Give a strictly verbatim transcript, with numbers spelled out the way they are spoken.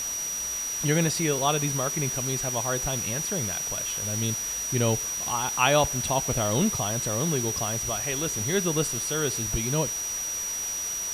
you're going to see a lot of these marketing companies have a hard time answering that question. I mean, you know, I, I often talk with our own clients, our own legal clients about, hey, listen, here's a list of services, but you know what?